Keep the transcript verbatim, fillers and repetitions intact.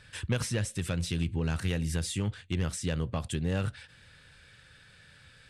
Merci à Stéphane Thierry pour la réalisation et merci à nos partenaires.